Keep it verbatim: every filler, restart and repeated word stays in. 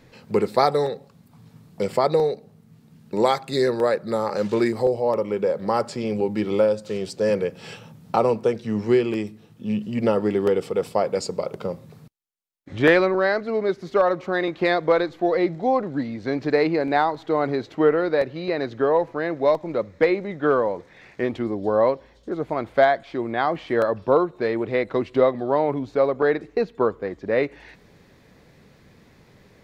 But if I don't, if I don't lock in right now and believe wholeheartedly that my team will be the last team standing, I don't think you really, you, you're not really ready for the fight that's about to come. Jalen Ramsey will miss the start of training camp, but it's for a good reason. Today he announced on his Twitter that he and his girlfriend welcomed a baby girl into the world. Here's a fun fact. She'll now share a birthday with head coach Doug Marrone, who celebrated his birthday today.